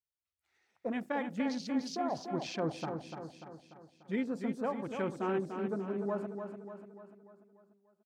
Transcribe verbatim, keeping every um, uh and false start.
And in fact, Jesus himself would show signs. Jesus himself would show signs even when he wasn't